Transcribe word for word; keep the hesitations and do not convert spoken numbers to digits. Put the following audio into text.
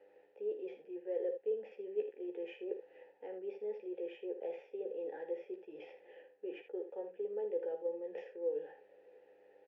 is developing civic leadership and business leadership as seen in other cities, which could complement the government's role.